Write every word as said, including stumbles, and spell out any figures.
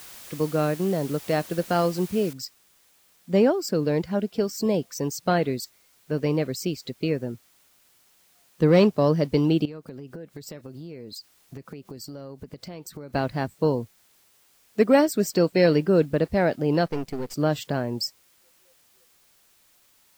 garden and looked after the fowls and pigs. They also learned how to kill snakes and spiders, though they never ceased to fear them. The rainfall had been mediocrely good for several years. The creek was low, but the tanks were about half full. The grass was still fairly good, but apparently nothing to its lush times.